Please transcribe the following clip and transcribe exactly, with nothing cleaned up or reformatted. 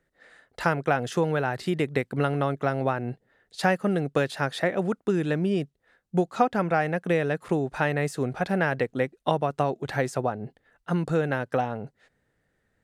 ท่ามกลางช่วงเวลาที่เด็กๆกำลังนอนกลางวันชายคนหนึ่งเปิดฉากใช้อาวุธปืนและมีดบุกเข้าทำร้ายนักเรียนและครูภายในศูนย์พัฒนาเด็กเล็กอบต.อุทัยสวรรค์อำเภอนากลาง